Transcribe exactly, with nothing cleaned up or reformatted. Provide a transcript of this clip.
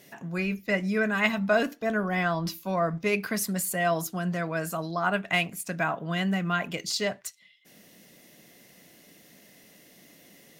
We've been, you and I have both been around for big Christmas sales when there was a lot of angst about when they might get shipped.